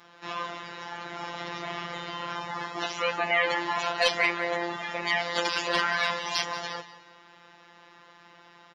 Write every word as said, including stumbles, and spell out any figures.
everywhere, everywhere.